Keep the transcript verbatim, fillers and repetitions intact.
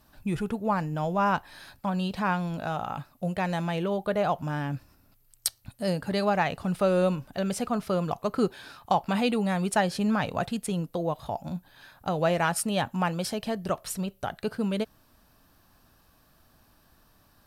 อยู่ทุกๆวันเนาะว่าตอนนี้ทางเอ่อองค์การอนามัยโลกก็ได้ออกมาเออเขาเรียกว่าอะไรคอนเฟิร์มเออไม่ใช่คอนเฟิร์มหรอกก็คือออกมาให้ดูงานวิจัยชิ้นใหม่ว่าที่จริงตัวของเอ่อไวรัสเนี่ยมันไม่ใช่แค่ drop smittat ก็คือไม่ได้